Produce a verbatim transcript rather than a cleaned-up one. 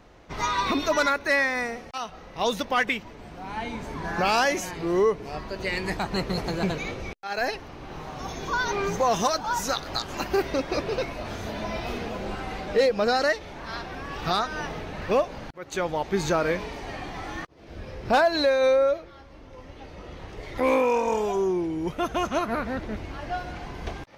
हम तो बनाते हैं। House the party. नाइस। आप तो चैन से आने आ रहा है बहुत ज्यादा। ए मजा आ रहा है। हाँ ओ बच्चा वापस जा रहे हैं। हेलो